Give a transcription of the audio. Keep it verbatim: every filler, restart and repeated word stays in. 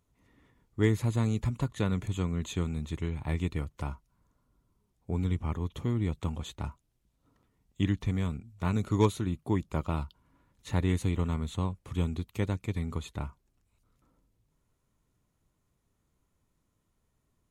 왜 사장이 탐탁지 않은 표정을 지었는지를 알게 되었다. 오늘이 바로 토요일이었던 것이다. 이를테면 나는 그것을 잊고 있다가 자리에서 일어나면서 불현듯 깨닫게 된 것이다.